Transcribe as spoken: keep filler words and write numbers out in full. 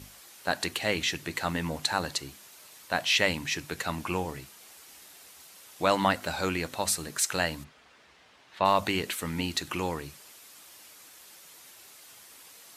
that decay should become immortality, that shame should become glory. Well might the holy apostle exclaim, "Far be it from me to glory,